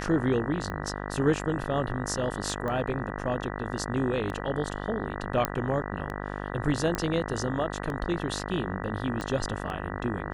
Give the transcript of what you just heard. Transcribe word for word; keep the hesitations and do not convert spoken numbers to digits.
trivial reasons, Sir Richmond found himself ascribing the project of this new age almost wholly to Doctor Martineau, and presenting it as a much completer scheme than he was justified in doing.